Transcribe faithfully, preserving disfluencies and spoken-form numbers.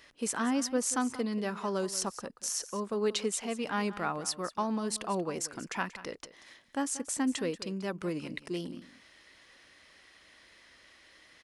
His eyes were sunken in their hollow sockets, over which his heavy eyebrows were almost always contracted, thus accentuating their brilliant gleam.